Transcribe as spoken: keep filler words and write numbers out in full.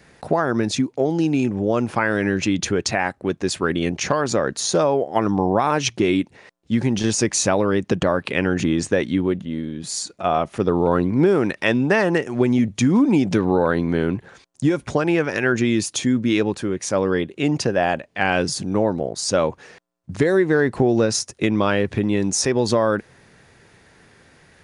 Requirements, you only need one fire energy to attack with this Radiant Charizard. So on a Mirage Gate, you can just accelerate the dark energies that you would use uh, for the Roaring Moon. And then when you do need the Roaring Moon, you have plenty of energies to be able to accelerate into that as normal. So very, very cool list, in my opinion. Sablezard